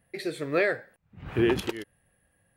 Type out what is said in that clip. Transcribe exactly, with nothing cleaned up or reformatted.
Takes us from there. It is huge.